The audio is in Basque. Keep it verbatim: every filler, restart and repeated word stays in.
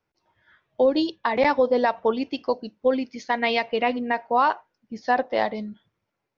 Hori areago dela politikoki polit izan nahiak eragindakoa gizartearen.